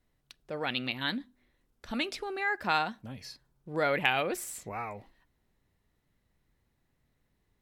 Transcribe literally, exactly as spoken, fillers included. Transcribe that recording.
The Running Man, Coming to America. Nice. Roadhouse. Wow.